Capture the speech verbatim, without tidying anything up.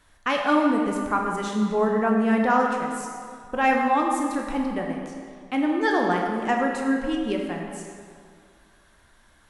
I own that this proposition bordered on the idolatrous, but I have long since repented of it, and am little likely ever to repeat the offense.